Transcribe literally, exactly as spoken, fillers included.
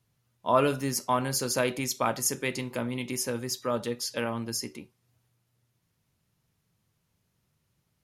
All of these honor societies participate in community service projects around the city.